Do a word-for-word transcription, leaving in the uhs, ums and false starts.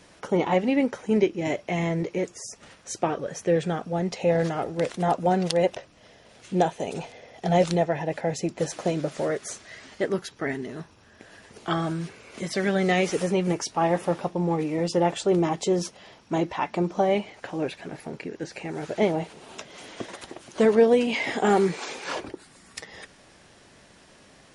clean. I haven't even cleaned it yet, and it's spotless. There's not one tear, not rip, not one rip, nothing. And I've never had a car seat this clean before. It's it looks brand new. Um, it's a really nice. It doesn't even expire for a couple more years. It actually matches my Pack and Play. Color's kind of funky with this camera, but anyway, they're really. Um,